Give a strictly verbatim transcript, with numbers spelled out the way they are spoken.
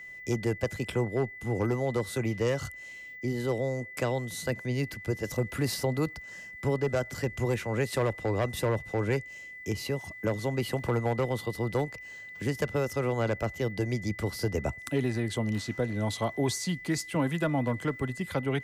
et de Patrick Lobreau pour Le Monde Or Solidaire. Ils auront quarante-cinq minutes ou peut-être plus sans doute pour débattre et pour échanger sur leur programme, sur leurs projets et sur leurs ambitions pour le Monde Or. On se retrouve donc juste après votre journal à partir de midi pour ce débat. Et les élections municipales, il en sera aussi question évidemment dans le club politique Radio